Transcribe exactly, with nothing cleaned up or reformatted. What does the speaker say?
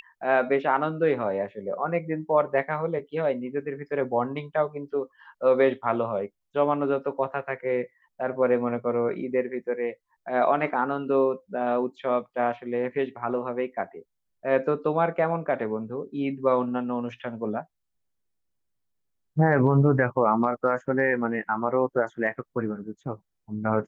আ বেশ আনন্দই হয় আসলে। অনেকদিন পর দেখা হলে কি হয় নিজেদের ভিতরে বন্ডিংটাও কিন্তু ও বেশ ভালো হয়। জমানো যত কথা থাকে, তারপরে মনে করো ঈদের ভিতরে অ্যা অনেক আনন্দ আ উৎসবটা আসলে বেশ ভালোভাবেই কাটে। অ্যা তো তোমার কেমন কাটে বন্ধু ঈদ বা অন্যান্য অনুষ্ঠানগুলা? হ্যাঁ বন্ধু, দেখো আমার তো আসলে মানে আমারও তো আসলে একক পরিবার, বুঝছো। আমরা